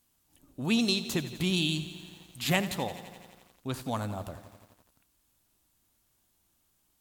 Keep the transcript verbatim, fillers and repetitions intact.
We need to be gentle with one another.